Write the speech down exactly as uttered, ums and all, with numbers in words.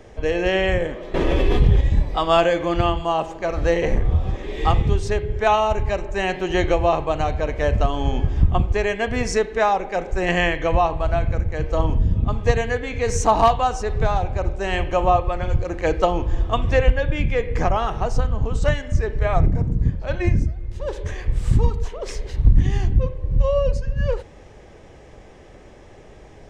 दे दे, हमारे गुनाह माफ़ कर दे। हम तुझसे प्यार करते हैं, तुझे गवाह बना कर कहता हूँ। हम तेरे नबी से प्यार करते हैं, गवाह बना कर कहता हूँ। हम तेरे नबी के सहाबा से प्यार करते हैं, गवाह बना कर कहता हूँ। हम तेरे नबी के घरां हसन हुसैन से प्यार करते हैं, अली से